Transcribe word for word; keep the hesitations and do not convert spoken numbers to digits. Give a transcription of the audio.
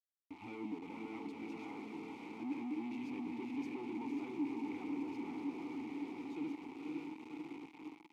home or whatever else was home. And then we usually say, if this building was open, we have a restaurant. So the